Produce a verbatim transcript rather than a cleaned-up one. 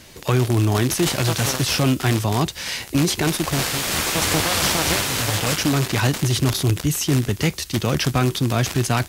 Euro neunzig, also das ist schon ein Wort. Nicht ganz so konkret. Bei der Deutschen Bank, die halten sich noch so ein bisschen bedeckt. Die Deutsche Bank zum Beispiel sagt,